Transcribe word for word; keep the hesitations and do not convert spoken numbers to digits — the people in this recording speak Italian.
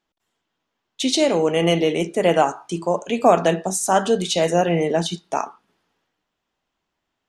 Cicerone nelle lettere ad Attico ricorda il passaggio di Cesare nella città.